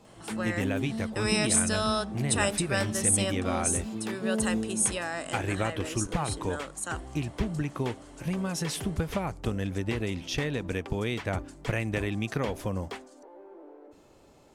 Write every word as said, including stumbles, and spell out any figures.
e della vita quotidiana nella Firenze medievale. Arrivato sul palco, il pubblico rimase stupefatto nel vedere il celebre poeta prendere il microfono.